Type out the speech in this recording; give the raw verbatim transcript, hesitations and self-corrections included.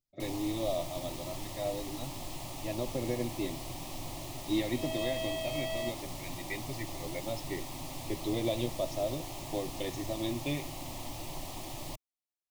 aprendido a, a valorarme cada vez más y a no perder el tiempo. Y ahorita te voy a contar de todos los emprendimientos y problemas que, que tuve el año pasado por precisamente